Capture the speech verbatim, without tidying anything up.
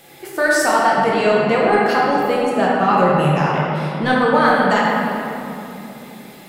First saw that video, there were a couple things that bothered me about it. Number one, that